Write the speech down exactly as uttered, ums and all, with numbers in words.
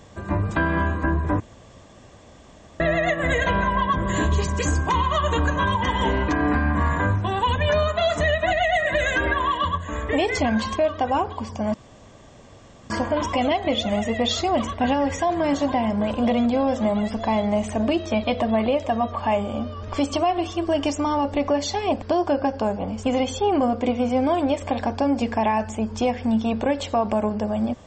Вечером четвёртого августа на Сухумской набережной завершилось, пожалуй, самое ожидаемое и грандиозное музыкальное событие этого лета в Абхазии. К фестивалю Хибла Гизмава приглашает долго готовились. Из России было привезено несколько тонн декораций, техники и прочего оборудования.